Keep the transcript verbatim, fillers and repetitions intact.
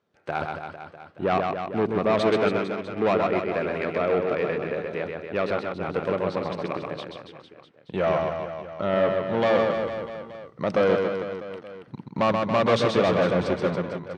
Ja, ja nyt mä taas yritän luoda itselleni jotain uutta identiteettiä, ja sä näytät olevan samassa tilanteessa. Joo, äh, mulla on, mä toi, mä, mä oon tossa tilanteessa sitten